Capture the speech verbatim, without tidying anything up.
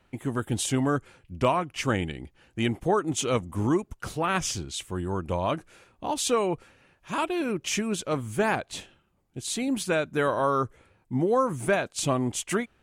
Vancouver Consumer Dog Training, the importance of group classes for your dog. Also, how to choose a vet. It seems that there are more vets on street